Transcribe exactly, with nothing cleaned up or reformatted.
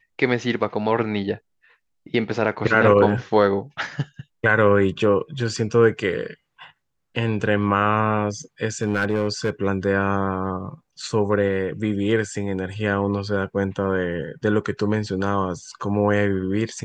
que me sirva como hornilla y empezar a cocinar Claro, con eh, fuego. claro, y yo, yo siento de que entre más escenarios se plantea sobre vivir sin energía, uno se da cuenta de, de lo que tú mencionabas, cómo voy a vivir